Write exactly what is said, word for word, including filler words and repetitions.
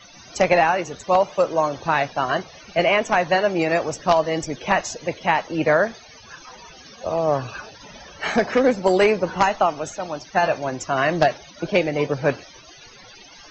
Check it out. He's a twelve foot long python. An anti-venom unit was called in to catch the cat eater. Oh. Crews believe the python was someone's pet at one time, but became a neighborhood